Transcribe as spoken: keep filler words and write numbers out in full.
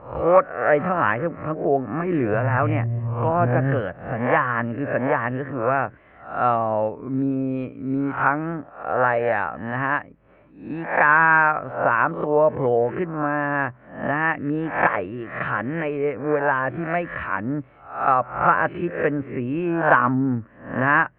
โค้ดอะไรทั้งหลายทั้งองค์ไม่เหลือแล้วเนี่ยก็จะเกิดสัญญาณคือสัญญาณก็คือว่าเอ่อมีมีทั้งอะไรอ่ะนะฮะอีกาสามตัวโผล่ขึ้นมานะฮะมีไก่ขันในเวลาที่ไม่ขันเอ่อพระอาทิตย์เป็นสีดำนะฮะ